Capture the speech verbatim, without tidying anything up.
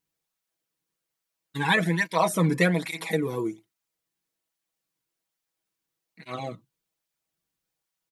انا عارف ان انت اصلا بتعمل كيك حلو قوي. اه.